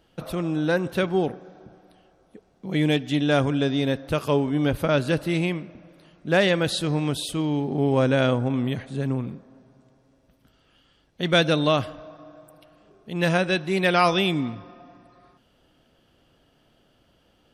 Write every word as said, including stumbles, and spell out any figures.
لن تبور، وينجي الله الذين اتقوا بمفازتهم لا يمسهم السوء ولا هم يحزنون. عباد الله، إن هذا الدين العظيم